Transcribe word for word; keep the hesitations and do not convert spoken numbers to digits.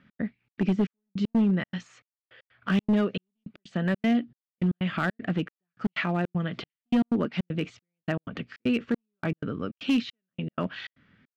Because if you're doing this, I know eighty percent of it in my heart of exactly how I want it to feel, what kind of experience I want to create for you. I know the location. I know